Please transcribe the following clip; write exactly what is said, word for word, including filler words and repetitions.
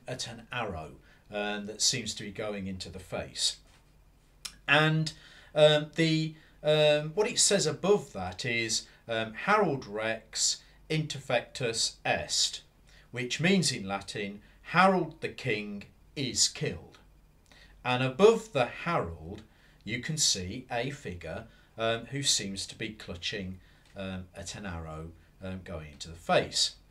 at an arrow um, that seems to be going into the face. And um, the um, what it says above that is um, Harold Rex interfectus est, which means in Latin, Harold the King is killed. And above the Harold, you can see a figure um, who seems to be clutching um, at an arrow um, going into the face.